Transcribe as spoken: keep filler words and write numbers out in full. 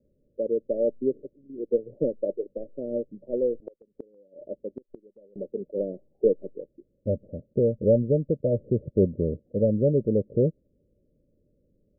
তাদের পাওয়া দিয়ে থাকি এবং তাদের বাসায় ভালো মতন করে একটা গেট-টুগেদারের মতন করা হয়ে থাকে আর কি। আচ্ছা, তো রমজান তো প্রায় শেষ পর্যায়ে, রমজান উপলক্ষে